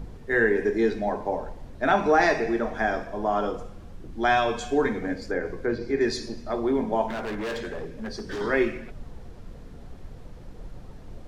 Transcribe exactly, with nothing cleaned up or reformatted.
area that is Moore Park. And I'm glad that we don't have a lot of loud sporting events there, because it is, we went walking out there yesterday, and it's a great